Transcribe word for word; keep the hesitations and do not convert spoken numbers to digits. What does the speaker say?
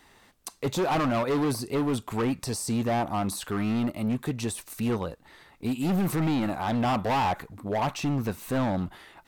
it just, I don't know, it was it was great to see that on screen, and you could just feel it. Even for me, and I'm not black, watching the film,